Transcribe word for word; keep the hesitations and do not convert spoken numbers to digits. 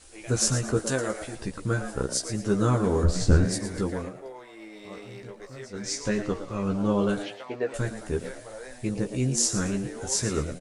The psychotherapeutic methods in the narrower sense of the word are in the present state of our knowledge ineffective in the insane asylum.